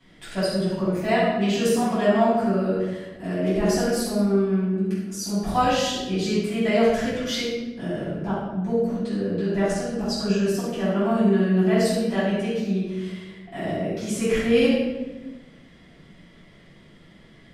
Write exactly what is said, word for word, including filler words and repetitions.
de toute façon dur comme fer, mais je sens vraiment que euh, les personnes sont, sont proches, et j'ai été d'ailleurs très touchée euh, par beaucoup de, de personnes, parce que je sens qu'il y a vraiment une, une réelle solidarité qui, euh, qui s'est créée.